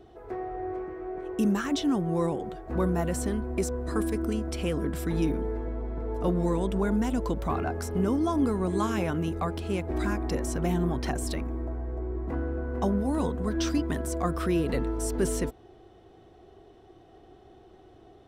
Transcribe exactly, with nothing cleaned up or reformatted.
Imagine a world where medicine is perfectly tailored for you. A world where medical products no longer rely on the archaic practice of animal testing. A world where treatments are created specifically